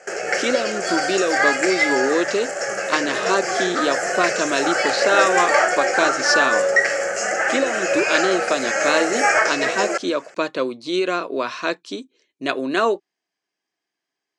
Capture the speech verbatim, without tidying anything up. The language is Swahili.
Kila mtu bila ubaguzi wowote ana haki ya kupata malipo sawa kwa kazi sawa. Kila mtu anayefanya kazi ana haki ya kupata ujira wa haki na unao